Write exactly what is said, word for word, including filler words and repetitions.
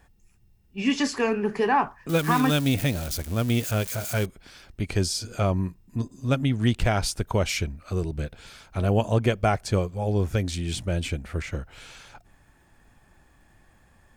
You just go and look it up. Let How me much- let me hang on a second. Let me uh, I, I because um, let me recast the question a little bit, and I want I'll get back to all of the things you just mentioned for sure.